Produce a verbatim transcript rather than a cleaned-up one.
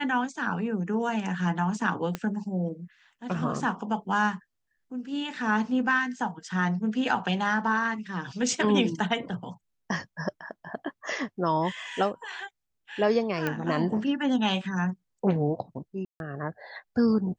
น้องสาวอยู่ด้วยอะค่ะน้องสาว work from home แล้วอ่าฮะน้องสาวก็บอกว่าคุณพี่คะนี่บ้านสองชั้นคุณพี่ออกไปหน้าบ้านค่ะไม่ใช่อืม มาอยู่ใต้โต๊ะ เนาะแล้วแล้วยังไงค่ะวันนั้นแล้วของคุณพี่เป็นยังไงคะโอ้โหของพี่มานะตื่น